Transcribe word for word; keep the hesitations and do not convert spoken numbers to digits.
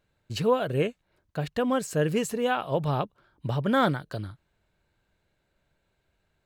ᱡᱷᱚᱣᱟᱜ ᱨᱮ customer service ᱨᱮᱭᱟᱜ ᱚᱵᱷᱟᱵ ᱵᱷᱟᱵᱱᱟ ᱟᱱᱟᱜ ᱠᱟᱱᱟ ᱾